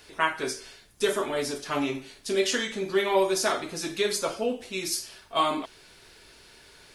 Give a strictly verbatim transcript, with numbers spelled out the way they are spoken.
Practice different ways of tonguing to make sure you can bring all of this out, because it gives the whole piece um,